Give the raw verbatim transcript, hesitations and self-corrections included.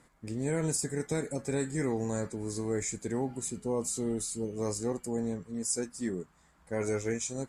Генеральный секретарь отреагировал на эту вызывающую тревогу ситуацию с развертыванием инициативы «Каждая женщина